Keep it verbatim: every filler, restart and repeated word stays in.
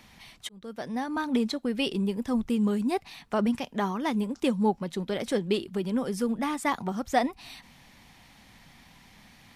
Chúng tôi vẫn mang đến cho quý vị những thông tin mới nhất và bên cạnh đó là những tiểu mục mà chúng tôi đã chuẩn bị với những nội dung đa dạng và hấp dẫn.